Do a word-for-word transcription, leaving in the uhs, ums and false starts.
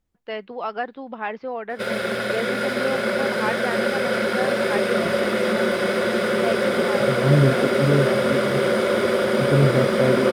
सकता है। तू अगर तू बाहर से ऑर्डर, जैसे तुम लोग को बाहर जाने का मन होता है, खाली होते हो, तो तुम ऐसे तुम्हारा हाँ, बिल्कुल। अरे, ये तो मैं समझ सकती हूँ। इतनी वेबसाइट